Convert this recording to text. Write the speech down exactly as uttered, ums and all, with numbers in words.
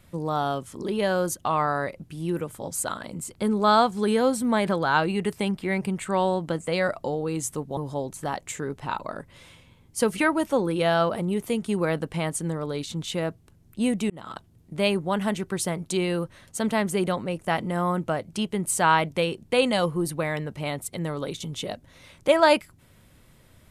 Love. Leos are beautiful signs. In love, Leos might allow you to think you're in control, but they are always the one who holds that true power. So if you're with a Leo and you think you wear the pants in the relationship, you do not. They one hundred percent do. Sometimes they don't make that known, but deep inside, they, they know who's wearing the pants in the relationship. They like